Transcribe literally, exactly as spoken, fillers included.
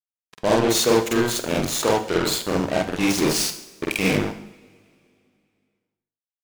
Only sculptors and sculptors from Aphrodisias, the king,